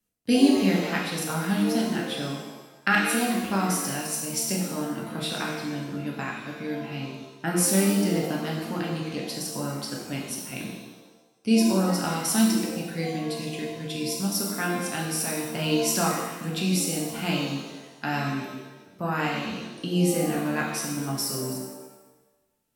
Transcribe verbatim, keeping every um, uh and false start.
Vegan period patches are one hundred percent natural. Act like a plaster so they stick on across your abdomen or your back if you're in pain, and slowly deliver menthol and eucalyptus oil to the points of pain. These oils are scientifically proven to reduce muscle cramps, and so they start reducing pain um, by easing and relaxing the muscles.